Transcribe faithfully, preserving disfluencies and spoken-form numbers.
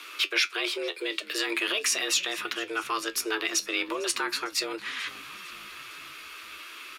Ich besprechen mit Sönke Rix, er ist stellvertretender Vorsitzender der S P D-Bundestagsfraktion.